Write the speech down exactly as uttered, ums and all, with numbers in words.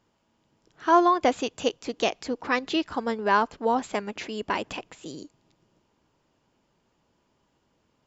How Long Does IT Take to get to Kranji Commonwealth War Cemetery By Taxi